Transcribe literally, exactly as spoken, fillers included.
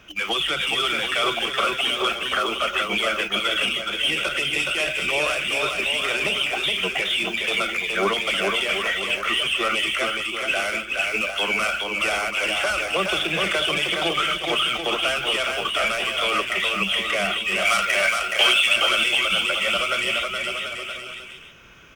El negocio ha sido el mercado corporativo, el mercado patrimonial de nuestra gente. Y esta tendencia no es específica de México, sino que ha sido un tema que en Europa y Asia, incluso en Sudamérica, la han de forma ya realizada, ¿no? Entonces, en este caso, México, por su importancia, por tamaño y todo lo que significa la marca, hoy sí van a México, mañana van a México.